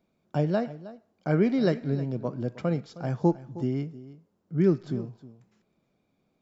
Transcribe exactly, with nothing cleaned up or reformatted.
I like I really like learning about electronics. I hope they will too.